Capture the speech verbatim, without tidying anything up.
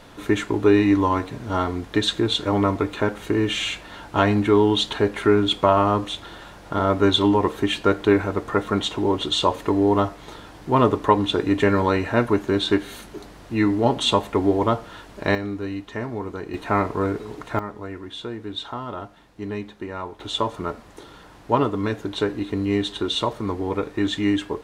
Fish will be like um, discus, L-number catfish, angels, tetras, barbs. Uh, there's a lot of fish that do have a preference towards the softer water. One of the problems that you generally have with this, if you want softer water and the town water that you current re currently receive is harder, you need to be able to soften it. One of the methods that you can use to soften the water is use what